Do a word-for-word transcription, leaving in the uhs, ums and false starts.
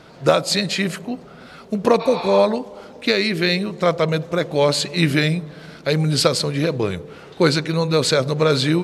dado científico, um protocolo que aí vem o tratamento precoce e vem a imunização de rebanho, coisa que não deu certo no Brasil.